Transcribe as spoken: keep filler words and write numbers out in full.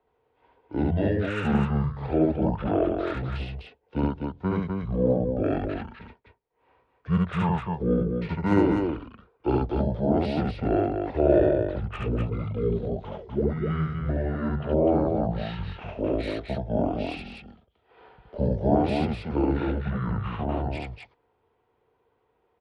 Initiating cover drives that fit your budget. Get your quote today at Progressive dot com, joining over twenty million drivers who trust Progressive. Progressive Casualty Insurance.